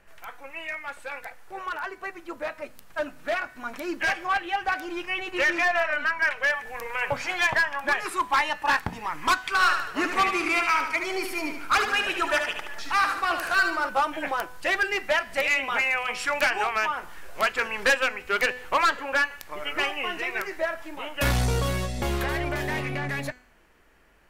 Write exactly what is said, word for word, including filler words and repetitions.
Aku ni yang masangka. Kuman ali pai biju bekai. En werk man gei werk wal yel da kiri kai ni di. Dekera nangang bem kuluman. Osinga kan ngai. Ini supaya prakti man. Matla. Ye kom di rena kan ini sini. Ali pai biju bekai. Ahmal Khan man bambu man. Jebel ni werk jei man. Ni on shungan no man. Wacha mimbeza mitogere. O man tungan. Ini kai ni. Ini werk man. Kai kai kai kai.